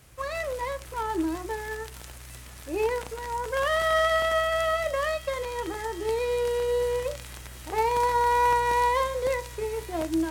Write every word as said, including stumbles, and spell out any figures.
When that's my mother is more bright I can ever be, and if she's ignorant